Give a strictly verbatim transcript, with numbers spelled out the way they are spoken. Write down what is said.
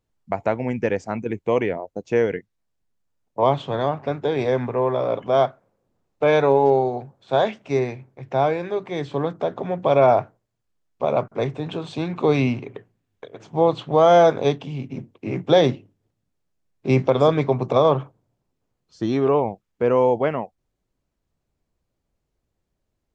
Va a estar como interesante la historia, va a estar chévere. Oh, suena bastante bien, bro, la verdad. Pero, ¿sabes qué? Estaba viendo que solo está como para, para PlayStation cinco y Xbox One X y, y Play. Y Sí, perdón, mi computador. sí, bro, pero bueno,